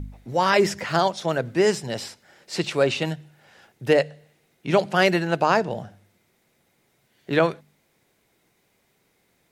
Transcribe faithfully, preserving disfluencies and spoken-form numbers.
wise counsel in a business situation that you don't find it in the Bible. You don't.